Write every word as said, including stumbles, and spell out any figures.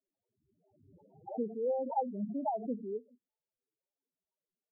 此时他已经知道自己